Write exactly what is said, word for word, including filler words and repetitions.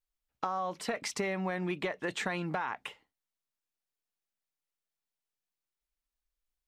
I'll text him when we get the train back.